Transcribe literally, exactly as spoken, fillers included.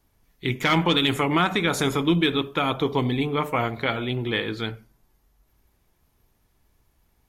Il campo dell'informatica ha senza dubbio adottato come lingua franca l'inglese.